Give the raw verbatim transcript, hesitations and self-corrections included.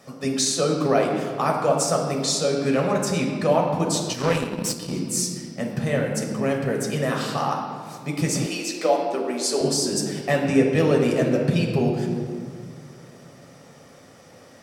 Something so great. I've got something so good. I want to tell you, God puts dreams, kids and parents and grandparents, in our heart because He's got the resources and the ability and the people